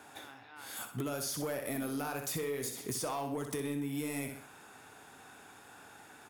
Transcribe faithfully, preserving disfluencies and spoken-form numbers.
Blood, sweat, and a lot of tears. It's all worth it in the end.